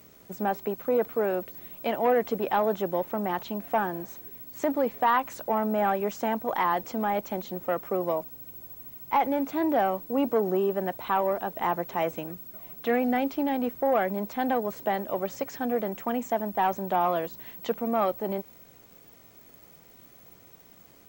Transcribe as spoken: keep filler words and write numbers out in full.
must be pre-approved in order to be eligible for matching funds. Simply fax or mail your sample ad to my attention for approval. At Nintendo, we believe in the power of advertising. During nineteen ninety-four, Nintendo will spend over six hundred twenty-seven thousand dollars to promote the Nintendo